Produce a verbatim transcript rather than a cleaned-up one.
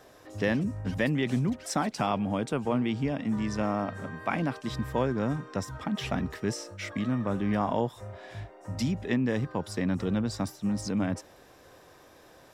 Denn wenn wir genug Zeit haben heute, wollen wir hier in dieser weihnachtlichen Folge das Punchline-Quiz spielen, weil du ja auch deep in der Hip-Hop-Szene drin bist, hast du zumindest immer erzählt.